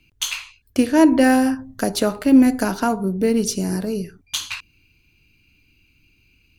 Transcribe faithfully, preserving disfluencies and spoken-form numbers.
Tikada ka cokke me kaka obedo i ceng aryo.